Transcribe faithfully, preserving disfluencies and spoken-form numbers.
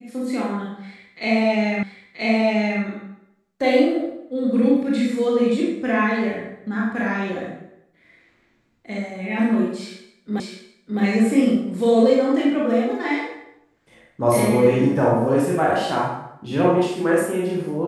Funciona. Eh eh, tem um grupo de vôlei de praia, na praia. Eh, à noite. Mas assim, vôlei não tem problema, né. Nossa, vôlei Eh então, vôlei você vai achar. Geralmente o que mais tem é de vô